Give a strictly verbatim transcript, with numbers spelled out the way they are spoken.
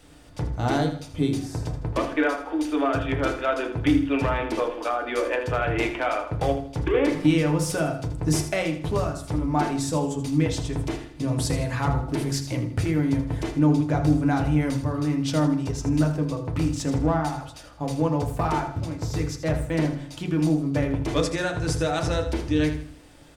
Alright, peace. Was geht ab, Kusewatsch? Ihr hört gerade Beats and Rhymes auf Radio S A E K. Oh, big? Yeah, what's up? This is A Plus from the Mighty Souls of Mischief. You know what I'm saying? Hieroglyphics Imperium. You know what we got moving out here in Berlin, Germany? It's nothing but beats and rhymes on one oh five point six F M. Keep it moving, baby. Was geht ab? Das ist der Assad direkt